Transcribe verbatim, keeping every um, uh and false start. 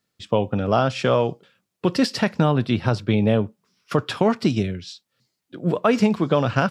spoke in the last show. But this technology has been out for thirty years. I think we're going to have